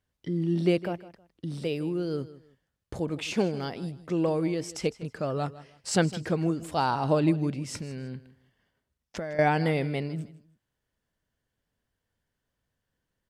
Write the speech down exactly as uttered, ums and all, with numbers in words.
lækkert lavede produktioner i glorious technicolor, som de kom ud fra Hollywood i sådan fyrrerne, men